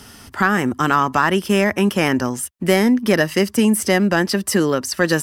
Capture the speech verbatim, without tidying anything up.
Prime on all body care and candles. Then get a fifteen stem bunch of tulips for just